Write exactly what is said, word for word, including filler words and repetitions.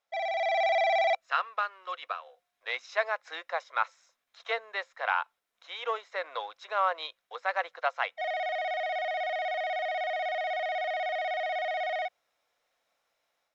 さんばん乗り場を列車が通過します。危険ですから黄色い線の内側にお下がりください。